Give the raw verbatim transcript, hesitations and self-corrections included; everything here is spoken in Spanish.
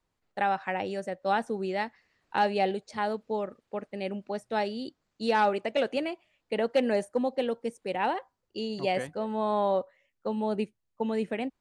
trabajar ahí, o sea, toda su vida había luchado por, por tener un puesto ahí, y ahorita que lo tiene, creo que no es como que lo que esperaba, y ya okay. es como, como, dif- como diferente.